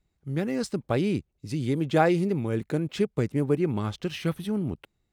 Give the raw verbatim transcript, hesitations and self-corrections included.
مےٚ نے ٲس نہٕ پیی زِ ییمہِ جایہ ہٕنٛدۍ مٲلکن چھ پٔتمہ ؤریہ ماسٹر شеф زیوٗنمُت۔